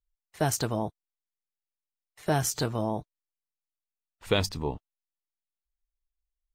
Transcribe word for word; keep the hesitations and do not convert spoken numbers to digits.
Festival. Festival. Festival.